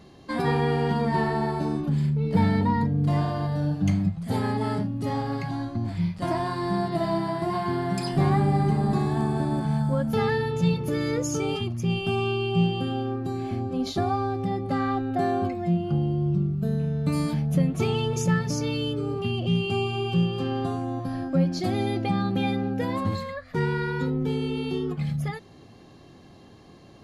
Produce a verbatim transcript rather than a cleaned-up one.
我曾经仔细听你说的大道理，曾经相信你未知表面的